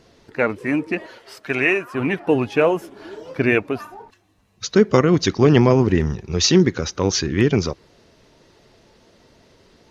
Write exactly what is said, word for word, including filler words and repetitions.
Картинки склеить, и у них получалась крепость. С той поры утекло немало времени, но Симбик остался верен за